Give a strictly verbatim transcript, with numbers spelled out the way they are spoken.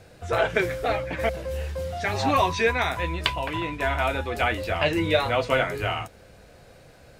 转很快，想出老千呐！哎，你炒一，你等下还要再多加一下，还是一样？你要刷两下。